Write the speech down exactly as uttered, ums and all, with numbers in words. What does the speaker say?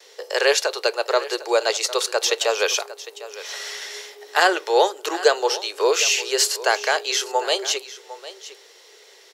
Reszta to tak naprawdę była nazistowska Trzecia Rzesza. Albo druga możliwość jest taka, iż w momencie,